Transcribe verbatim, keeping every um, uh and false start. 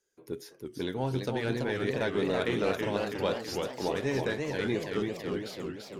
mille kohaselt saab iga nime praegu eelarveformaatides toetada oma ideede ja inimeste